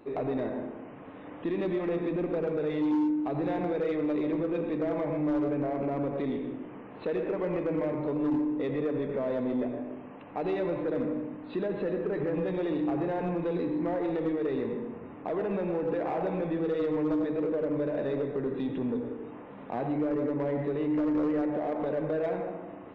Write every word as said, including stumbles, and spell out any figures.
അദ്നാൻ. തിരുനബിയുടെ പിതൃ പരമ്പരയിൽ അദ്നാൻ വരെയുള്ള ഇരുപത് പിതാമഹന്മാരുടെ നാമത്തിൽ ചരിത്ര പണ്ഡിതന്മാർക്കൊന്നും എതിരഭിപ്രായമില്ല. അതേ അവസരം ചില ചരിത്ര ഗ്രന്ഥങ്ങളിൽ അദ്നാൻ മുതൽ ഇസ്മായിൽ നബി വരെയും അവിടെ നിന്നങ്ങോട്ട് ആദം നബി വരെയുമുള്ള പിതൃ പരമ്പര രേഖപ്പെടുത്തിയിട്ടുണ്ട്. ആധികാരികമായി തെളിയിക്കാൻ കഴിയാത്ത ആ പരമ്പര